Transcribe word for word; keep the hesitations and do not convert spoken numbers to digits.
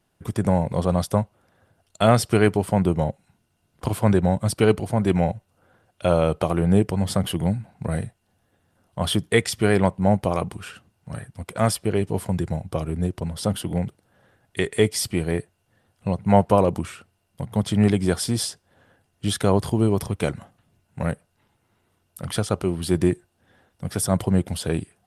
Écoutez dans, dans un instant. Inspirez profondément. Profondément. Inspirez profondément euh, par le nez pendant cinq secondes. Right? Ensuite, expirez lentement par la bouche. Right? Donc, inspirez profondément par le nez pendant cinq secondes et expirez lentement par la bouche. Donc, continuez l'exercice jusqu'à retrouver votre calme. Right? Donc, ça, ça peut vous aider. Donc, ça, c'est un premier conseil.